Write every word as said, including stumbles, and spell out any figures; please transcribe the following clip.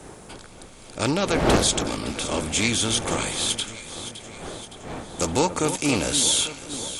Another testament of Jesus Christ. The Book of Enos,